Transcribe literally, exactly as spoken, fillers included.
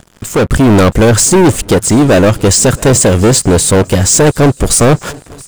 fois pris une ampleur significative alors que certains services ne sont qu'à cinquante pour cent